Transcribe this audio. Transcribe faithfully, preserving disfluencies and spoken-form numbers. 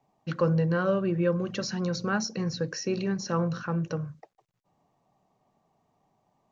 El condenado vivió muchos años más en su exilio en Southampton.